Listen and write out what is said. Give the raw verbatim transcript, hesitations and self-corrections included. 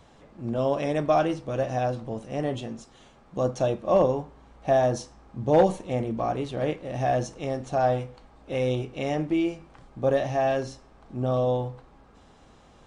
no antibodies, but it has both antigens. Blood type O has both antibodies, right? It has anti-A and B, but it has no